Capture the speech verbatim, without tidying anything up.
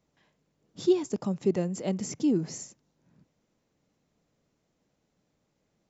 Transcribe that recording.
he has the confidence and the skills